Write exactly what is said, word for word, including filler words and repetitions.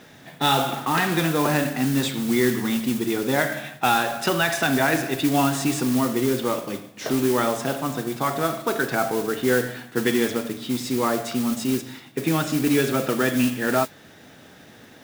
Uh, I'm going to go ahead and end this weird ranty video there. Uh, till next time, guys, if you want to see some more videos about like truly wireless headphones like we talked about, click or tap over here for videos about the Q C Y T one Cs. If you want to see videos about the Redmi AirDots,